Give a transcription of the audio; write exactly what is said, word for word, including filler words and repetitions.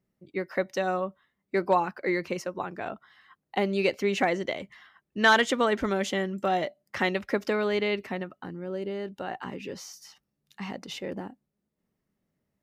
your crypto, your guac, or your queso blanco, and you get three tries a day. Not a Chipotle promotion, but kind of crypto related, kind of unrelated, but I just I had to share that.